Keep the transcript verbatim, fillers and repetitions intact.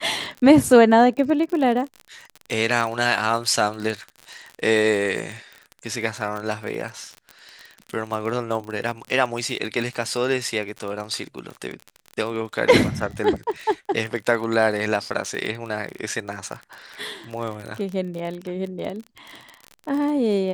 Me suena de qué película era. Era una de Adam Sandler eh, que se casaron en Las Vegas. Pero no me acuerdo el nombre. Era, era muy... ci- El que les casó decía que todo era un círculo. Te- tengo que buscar y pasarte el... Es espectacular, es la frase. Es una escenaza. Muy buena. Qué genial, qué genial. Ay, ay,